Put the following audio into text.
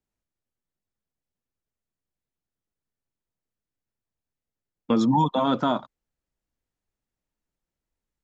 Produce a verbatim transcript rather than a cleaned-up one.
مظبوط اه طبعا.